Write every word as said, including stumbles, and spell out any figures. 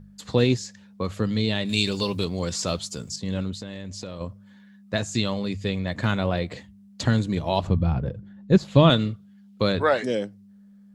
place, but for me, I need a little bit more substance. You know what I'm saying? So that's the only thing that kind of like turns me off about it. It's fun, but right. Yeah.